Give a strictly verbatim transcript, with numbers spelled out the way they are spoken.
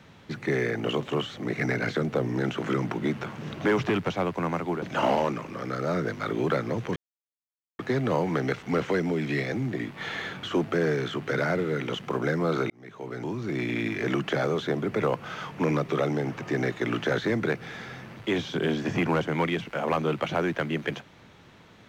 Es que nosotros, mi generación, también sufrió un poquito. ¿Ve usted el pasado con amargura? No, no, no, nada de amargura, ¿no? ¿Por qué no? Me, me, me fue muy bien y supe superar los problemas de mi juventud y he luchado siempre, pero uno naturalmente tiene que luchar siempre. Es, es decir, unas memorias hablando del pasado y también pensando.